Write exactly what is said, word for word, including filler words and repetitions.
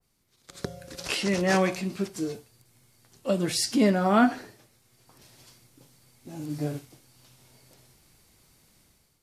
Okay, now we can put the other skin on. Now we've got